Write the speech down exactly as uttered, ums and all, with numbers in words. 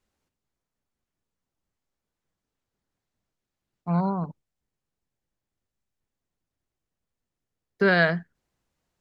哦，对，